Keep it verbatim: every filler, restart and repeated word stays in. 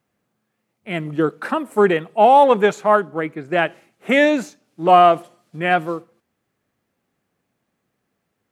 And your comfort in all of this heartbreak is that His love never